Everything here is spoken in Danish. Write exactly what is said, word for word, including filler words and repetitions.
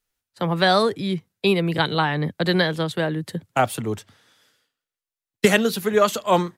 som har været i en af migrantlejrene, og den er altså også værd at lytte til. Absolut. Det handlede selvfølgelig også om